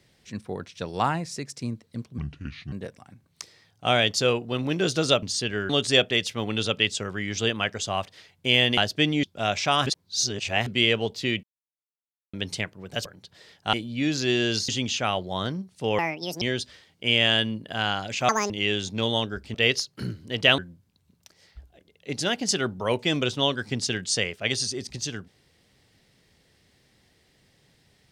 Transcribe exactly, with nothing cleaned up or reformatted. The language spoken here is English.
for its July sixteenth implementation deadline. All right, so when Windows does up, consider loads the updates from a Windows Update server, usually at Microsoft, and uh, it's been used uh, to be able to been tampered with. That's important. Uh, it uses using S H A one for years, and uh, S H A one is no longer updates. it down. It's not considered broken, but it's no longer considered safe. I guess it's, it's considered.